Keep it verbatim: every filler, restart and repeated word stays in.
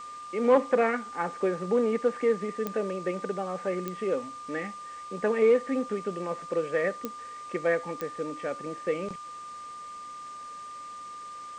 e mostrar as coisas bonitas que existem também dentro da nossa religião, né? Então é esse o intuito do nosso projeto, que vai acontecer no Teatro Incêndio.